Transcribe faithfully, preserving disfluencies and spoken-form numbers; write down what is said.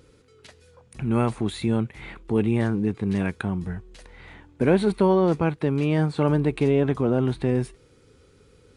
nueva fusión podrían detener a Cumber. Pero eso es todo de parte mía. Solamente quería recordarle a ustedes